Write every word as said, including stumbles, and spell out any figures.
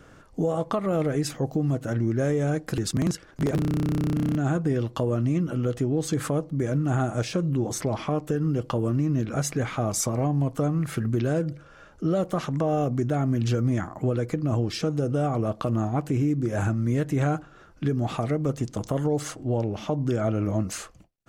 وأقر رئيس حكومة الولاية كريس مينز بأن هذه القوانين التي وصفت بأنها أشد إصلاحات لقوانين الأسلحة صرامة في البلاد لا تحظى بدعم الجميع، ولكنه شدد على قناعته بأهميتها لمحاربة التطرف والحض على العنف.